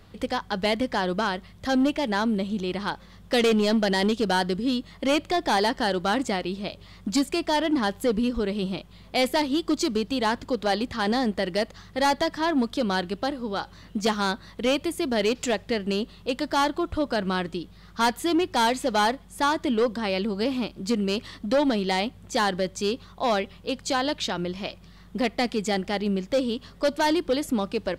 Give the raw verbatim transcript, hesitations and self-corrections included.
रेत का अवैध कारोबार थमने का नाम नहीं ले रहा। कड़े नियम बनाने के बाद भी रेत का काला कारोबार जारी है, जिसके कारण हादसे भी हो रहे हैं। ऐसा ही कुछ बीती रात कोतवाली थाना अंतर्गत राताखार मुख्य मार्ग पर हुआ, जहां रेत से भरे ट्रैक्टर ने एक कार को ठोकर मार दी। हादसे में कार सवार सात लोग घायल हो गए हैं, जिनमें दो महिलाएं, चार बच्चे और एक चालक शामिल है। घटना की जानकारी मिलते ही कोतवाली पुलिस मौके पर